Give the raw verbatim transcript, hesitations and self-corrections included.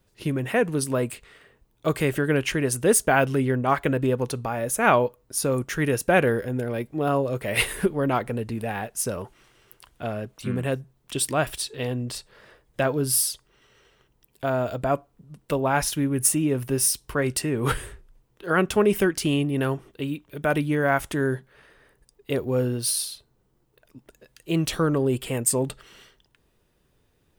human head was like, okay, if you're going to treat us this badly, you're not going to be able to buy us out. So treat us better. And they're like, well, okay, we're not going to do that. So uh, human mm. head just left. And that was uh, about the last we would see of this Prey two. Around twenty thirteen, you know, a, about a year after it was internally canceled,